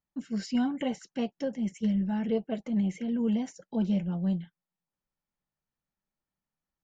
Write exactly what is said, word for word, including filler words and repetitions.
Confusión respecto de si el barrio pertenece a Lules o Yerbabuena.